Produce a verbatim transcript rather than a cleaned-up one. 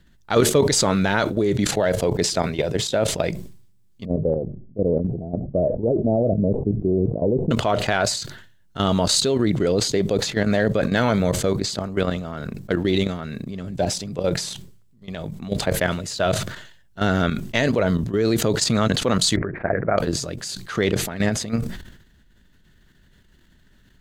I would focus on that way before I focused on the other stuff, like, you know, the little ins and outs. But right now what I mostly do is I'll listen to podcasts. Um, I'll still read real estate books here and there, but now I'm more focused on reeling on uh, reading on, you know, investing books, you know, multifamily stuff. Um, and what I'm really focusing on, it's what I'm super excited about, is like creative financing.